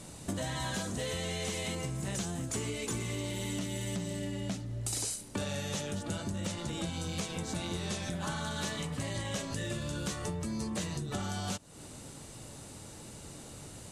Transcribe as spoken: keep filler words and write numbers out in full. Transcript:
Astounding, and I dig it. There's nothing easier I can do in love.